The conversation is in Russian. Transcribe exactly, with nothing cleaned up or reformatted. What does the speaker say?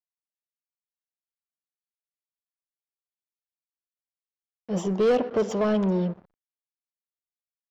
сбер позвони